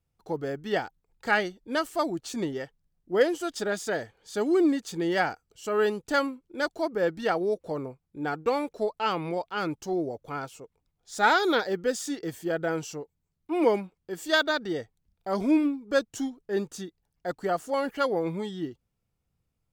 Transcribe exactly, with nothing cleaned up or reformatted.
kɔ baabi a kae na fa wo kyiniiɛ. Wei nso kyerɛ sɛ sɛ wonni kyiniiɛ a sɔre ntɛm na kɔ baabi a wokɔ no na dɔnko ammɔ anto wɔ kwan so. Saa na ebesi efiada nso. Mmom efiada deɛ ahum betu enti akuafoɔ nhwɛ wɔn ho yie.